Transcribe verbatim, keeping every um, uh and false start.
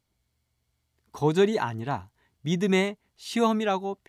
거절이 아니라 믿음의 시험이라고